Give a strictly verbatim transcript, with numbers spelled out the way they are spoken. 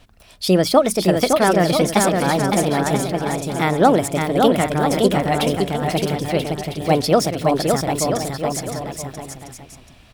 She was shortlisted for the Fitzgerald Editions Essay Prize in twenty nineteen and longlisted for the Ginkgo Prize in Ginkgo Poetry in twenty twenty-three, when she also performed at South Bank.